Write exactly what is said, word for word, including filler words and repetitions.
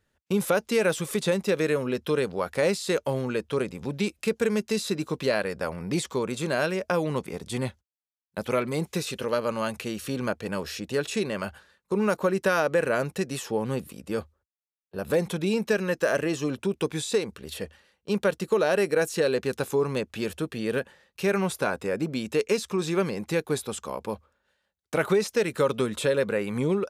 Infatti era sufficiente avere un lettore V H S o un lettore D V D che permettesse di copiare da un disco originale a uno vergine. Naturalmente si trovavano anche i film appena usciti al cinema, con una qualità aberrante di suono e video. L'avvento di Internet ha reso il tutto più semplice, in particolare grazie alle piattaforme peer-to-peer che erano state adibite esclusivamente a questo scopo. Tra queste ricordo il celebre Emule